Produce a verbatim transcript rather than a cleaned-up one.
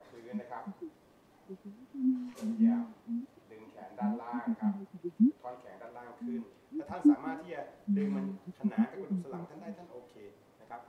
พื้นนะครับยาวดึงแขนด้านล่างครับท่อนแขนด้านล่างขึ้นถ้าท่านสามารถที่จะดึงมันขนานกับกระดูกสันหลังท่านได้ท่านโอเคนะครับ